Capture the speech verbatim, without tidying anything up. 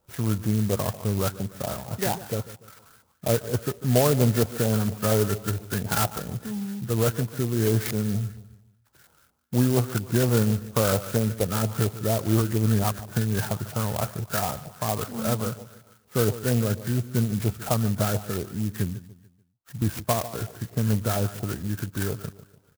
to redeem, but also reconcile. I yeah. think that's, uh, it's more than just saying, I'm sorry that this thing happened. Mm-hmm. The reconciliation, we were forgiven for our sins, but not just that, we were given the opportunity to have eternal life with God, the Father, forever. Mm-hmm. Sort of thing, like Jesus didn't just come and die so that you could be spotless. He came and died so that you could be with him.